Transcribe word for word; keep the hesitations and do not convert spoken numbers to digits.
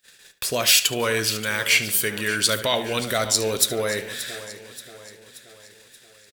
plush toys and action figures. I bought one Godzilla toy